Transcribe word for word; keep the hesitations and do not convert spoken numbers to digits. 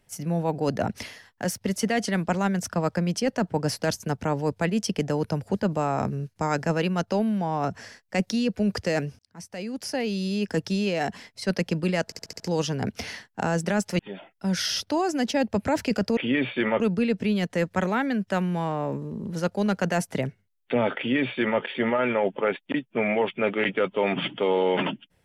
седьмого года. С председателем парламентского комитета по государственно-правовой политике Даутом Хутаба поговорим о том, какие пункты остаются и какие все-таки были отложены. Здравствуйте. Что означают поправки, которые если... были приняты парламентом в закон о кадастре? Так, если максимально упростить, ну, можно говорить о том, что